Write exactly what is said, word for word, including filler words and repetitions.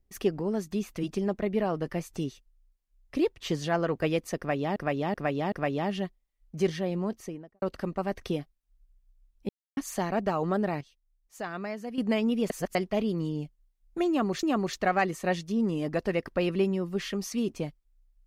голос действительно пробирал до костей. Крепче сжала рукоять саквояжа, квоя, квоя, квояжа, держа эмоции на коротком поводке. «Я Сара Дауман-Рай, самая завидная невеста Альтаринии. Меня муж-нямуш травали с рождения, готовя к появлению в высшем свете.